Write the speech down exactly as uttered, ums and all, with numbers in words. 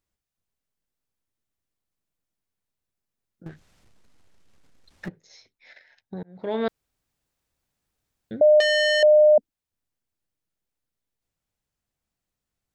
응, 그치. 어, 그러면,